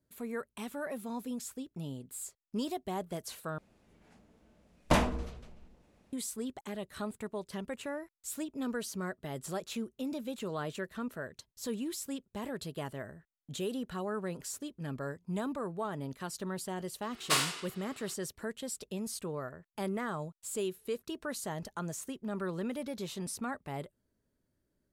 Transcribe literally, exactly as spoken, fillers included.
For your ever-evolving sleep needs. Need a bed that's firm? You sleep at a comfortable temperature? Sleep Number Smart Beds let you individualize your comfort, so you sleep better together. J D Power ranks Sleep Number number one in customer satisfaction with mattresses purchased in-store. And now, save fifty percent on the Sleep Number Limited Edition Smart Bed